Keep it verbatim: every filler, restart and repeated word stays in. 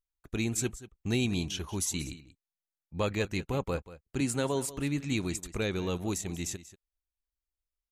Принцип наименьших усилий. Богатый папа признавал справедливость правила восемьдесят